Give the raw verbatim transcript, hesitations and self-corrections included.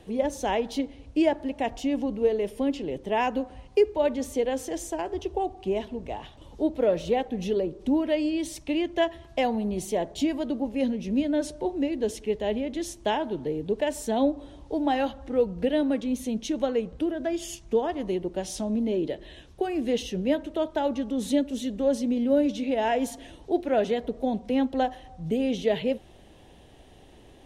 via site e aplicativo do Elefante Letrado e pode ser acessada de qualquer lugar. O projeto de leitura e escrita é uma iniciativa do Governo de Minas por meio da Secretaria de Estado da Educação, o maior programa de incentivo à leitura da história da educação mineira. Com investimento total de duzentos e doze milhões de reais, o projeto contempla desde a